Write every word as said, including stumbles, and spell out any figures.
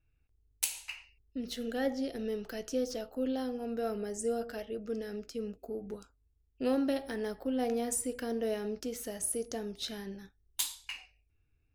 Mchungaji amemkatia chakula ng'ombe wa maziwa karibu na mti mkubwa. Ng'ombe anakula nyasi kando ya mti saa sita mchana.